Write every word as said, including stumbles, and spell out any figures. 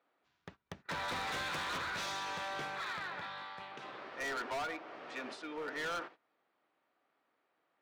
Hey everybody, Jim Suler here.